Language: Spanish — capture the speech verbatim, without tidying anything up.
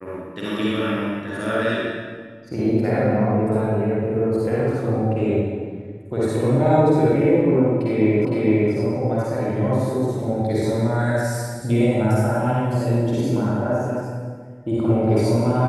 Tengo tiempo de no pensar ver él. Sí, claro, no, yo también, yo los perros como que, pues por un lado los prefiero porque son como más cariñosos, como que son más, vienen en más tamaños, hay muchísimas razas y como que son más